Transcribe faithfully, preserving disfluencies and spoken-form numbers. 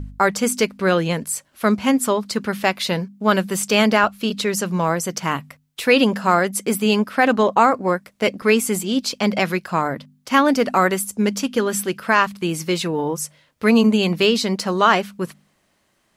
Artistic brilliance, from pencil to perfection. One of the standout features of Mars Attack trading cards is the incredible artwork that graces each and every card. Talented artists meticulously craft these visuals, bringing the invasion to life with